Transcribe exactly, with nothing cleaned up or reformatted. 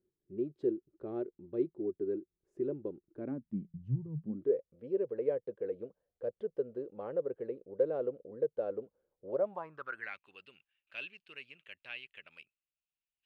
நீச்சல், car, bike ஓட்டுதல், silambam, karate, judo போன்ற வீர விளையாட்டுகளையும் கற்றுத்தந்து மாணவர்களை உடலாலும் உள்ளத்தாலும் உரம் வாய்ந்தவர்களாக்குவதும் கல்வித்துறையின் கட்டாய கடமை.